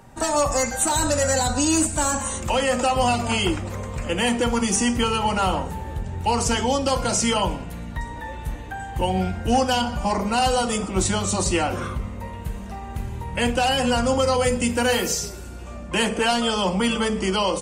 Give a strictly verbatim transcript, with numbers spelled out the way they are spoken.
Exámenes de la vista. Hoy estamos aquí, en este municipio de Bonao, por segunda ocasión, con una jornada de inclusión social. Esta es la número veintitrés de este año dos mil veintidós.